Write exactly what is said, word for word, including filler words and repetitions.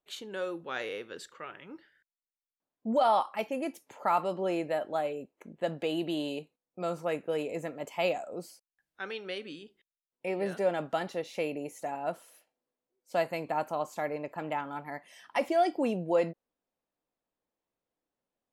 actually know why Ava's crying. Well, I think it's probably that, like, the baby most likely isn't Mateo's. I mean, maybe. Ava's yeah. doing a bunch of shady stuff. So I think that's all starting to come down on her. I feel like we would